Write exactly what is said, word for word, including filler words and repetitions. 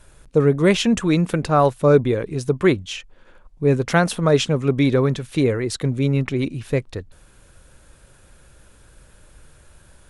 The regression to infantile phobia is the bridge, where the transformation of libido into fear is conveniently effected.